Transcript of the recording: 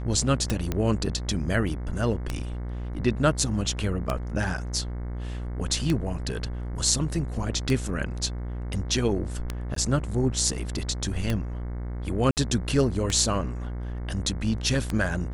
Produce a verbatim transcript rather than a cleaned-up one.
was not that he wanted to marry Penelope. He did not so much care about that. What he wanted was something quite different, and Jove has not vouchsafed it to him. He wanted to kill your son, and to be Chef Man